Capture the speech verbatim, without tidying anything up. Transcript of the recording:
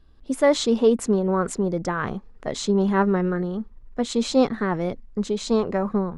He says she hates me and wants me to die, that she may have my money, but she shan't have it, and she shan't go home.